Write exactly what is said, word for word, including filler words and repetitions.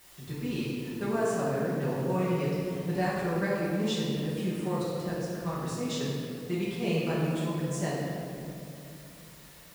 to be. There was, however, no avoiding it, and after a recognition and a few forced attempts at conversation, they became by mutual consent